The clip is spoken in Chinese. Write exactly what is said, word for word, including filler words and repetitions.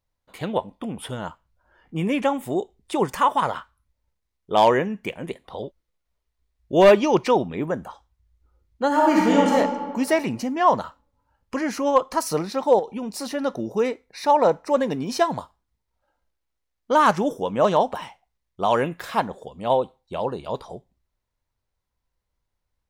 田广洞村啊，你那张符就是他画的？老人点了点头。我又皱眉问道，那他为什么要在鬼仔岭建庙呢？不是说他死了之后用自身的骨灰烧了做那个泥像吗？蜡烛火苗摇摆，老人看着火苗摇了摇头。